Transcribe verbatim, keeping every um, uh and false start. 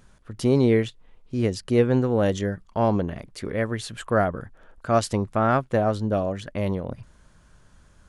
For ten years, he has given the Ledger Almanac to every subscriber, costing five thousand dollars annually.